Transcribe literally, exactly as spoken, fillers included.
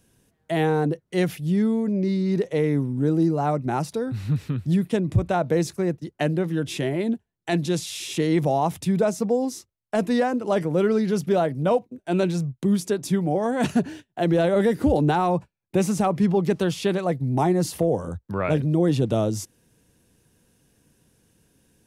And if you need a really loud master, you can put that basically at the end of your chain and just shave off two decibels at the end. Like literally just be like, nope. And then just boost it two more and be like, okay, cool. Now this is how people get their shit at like minus four, right? Like Noisia does.